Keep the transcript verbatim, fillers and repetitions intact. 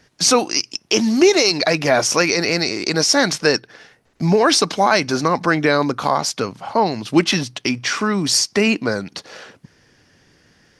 So admitting, I guess, like in, in in a sense that more supply does not bring down the cost of homes, which is a true statement.